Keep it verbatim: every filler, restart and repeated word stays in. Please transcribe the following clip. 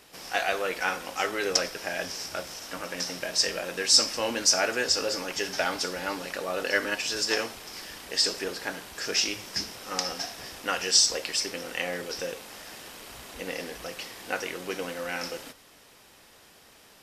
I, I like, I don't know, I really like the pad. I don't have anything bad to say about it. There's some foam inside of it, so it doesn't like just bounce around like a lot of the air mattresses do. It still feels kind of cushy. Um, not just like you're sleeping on air, but that, in, in like, not that you're wiggling around, but